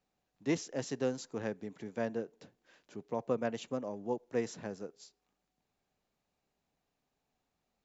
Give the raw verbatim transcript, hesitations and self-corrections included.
These accidents could have been prevented through proper management of workplace hazards.